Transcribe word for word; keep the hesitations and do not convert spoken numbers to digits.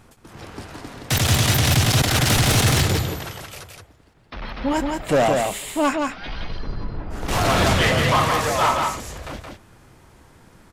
What, what the, the fuck?